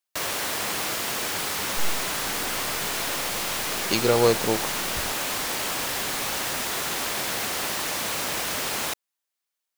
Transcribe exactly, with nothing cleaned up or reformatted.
Игровой круг.